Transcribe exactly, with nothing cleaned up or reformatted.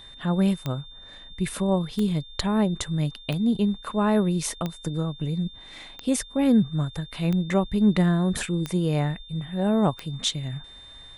However, before he had time to make any inquiries of the goblin, his grandmother came dropping down through the air in her rocking chair.